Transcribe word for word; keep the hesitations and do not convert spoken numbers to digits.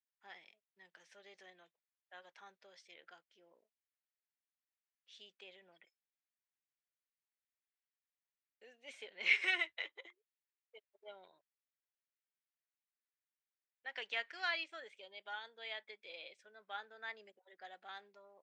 はい。なんかそれぞれのらが担当している楽器を弾いてるので。う、ですよね。ででもなんか逆はありそうですけどね、バンドやってて、そのバンドのアニメがあるから、バンド